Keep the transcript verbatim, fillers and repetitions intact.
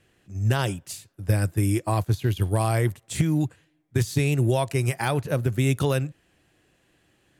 night that the officers arrived to the scene, walking out of the vehicle. And